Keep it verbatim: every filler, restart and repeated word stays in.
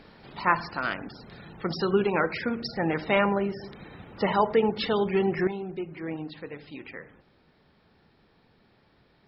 pastimes, from saluting our troops and their families to helping children dream big dreams for their future.